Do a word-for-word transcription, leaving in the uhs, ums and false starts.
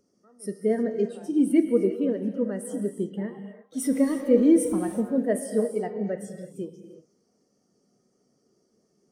Ce terme est utilisé pour décrire la diplomatie de Pékin, qui se caractérise par la confrontation et la combativité.